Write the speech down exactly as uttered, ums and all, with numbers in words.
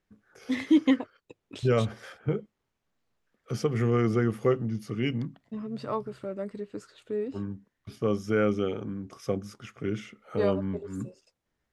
Ja. Ja, es hat mich aber sehr gefreut, mit dir zu reden. Ja, hat mich auch gefreut. Danke dir fürs Gespräch. Und es war sehr, sehr ein interessantes Gespräch. Ja, Ähm, richtig.